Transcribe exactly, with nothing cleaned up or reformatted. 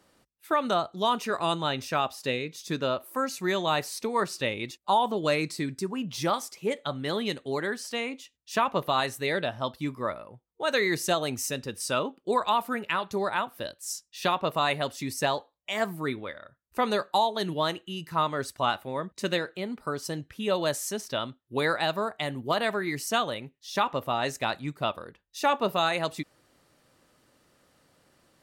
From the launch your online shop stage to the first real-life store stage, all the way to did we just hit a million orders stage, Shopify's there to help you grow. Whether you're selling scented soap or offering outdoor outfits, Shopify helps you sell everywhere. From their all-in-one e-commerce platform to their in-person P O S system, wherever and whatever you're selling, Shopify's got you covered. Shopify helps you...